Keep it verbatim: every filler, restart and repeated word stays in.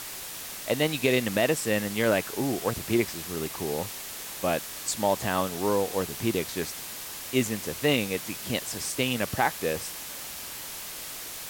And then you get into medicine, and you're like, ooh, orthopedics is really cool. But small town, rural orthopedics just isn't a thing. It's, you can't sustain a practice.